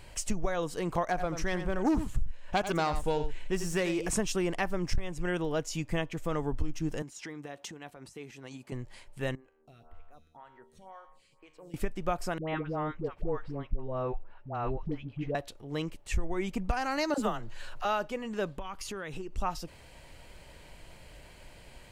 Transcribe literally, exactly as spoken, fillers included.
X two wireless in-car F M transmitter. Woof! That's a mouthful. This is a essentially an F M transmitter that lets you connect your phone over Bluetooth and stream that to an F M station that you can then uh, pick up on your car. It's only fifty bucks on Amazon. Of course, link below. Uh, we'll take you to that link to where you can buy it on Amazon. Uh, get into the box here. I hate plastic.